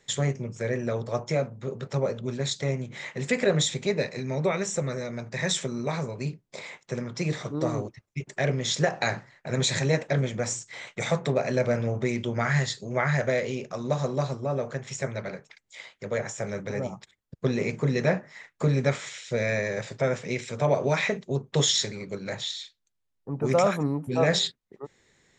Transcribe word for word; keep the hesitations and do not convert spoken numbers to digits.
شوية موتزاريلا وتغطيها ب- بطبقة جلاش تاني. الفكرة مش في كده، الموضوع لسه ما ما انتهاش في اللحظة دي. انت لما بتيجي تحطها امم. وتبتدي تقرمش، لا انا مش هخليها تقرمش بس، يحطوا بقى لبن وبيض ومعاها ش- ومعاها بقى ايه، الله الله الله لو كان في سمنة بلدي. يا باي على السمنة البلدي. جدع. كل ايه كل ده، كل ده في في بتاع ده في ايه في طبق واحد، وتطش الجلاش انت ويطلع تعرف ان انت جلاش.